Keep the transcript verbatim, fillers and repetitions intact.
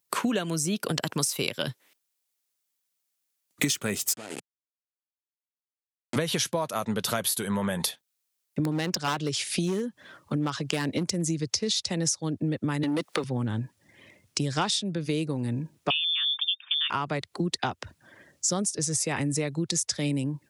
cooler Musik und Atmosphäre. Gespräch zwei. Welche Sportarten betreibst du im Moment? Im Moment radle ich viel und mache gern intensive Tischtennisrunden mit meinen Mitbewohnern. Die raschen Bewegungen bauen die Arbeit gut ab. Sonst ist es ja ein sehr gutes Training,